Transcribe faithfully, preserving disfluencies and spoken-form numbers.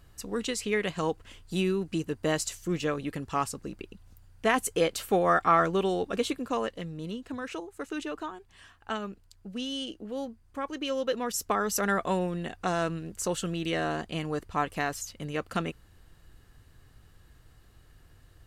So we're just here to help you be the best Fujo you can possibly be. That's it for our little, I guess you can call it a mini commercial for FujoCon. Um, we will probably be a little bit more sparse on our own um, social media and with podcasts in the upcoming